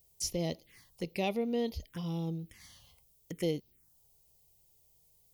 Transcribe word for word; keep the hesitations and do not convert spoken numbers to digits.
that the government, um, the